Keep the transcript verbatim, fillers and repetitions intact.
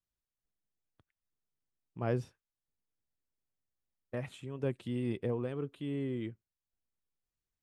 Mas pertinho daqui, eu lembro que